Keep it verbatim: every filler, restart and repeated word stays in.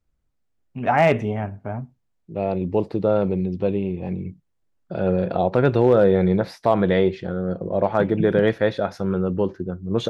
عادي يعني، فاهم. ده البولت ده بالنسبة لي يعني آه، اعتقد هو يعني نفس طعم العيش، يعني اروح اجيب لي رغيف عيش احسن من البولت ده، ملوش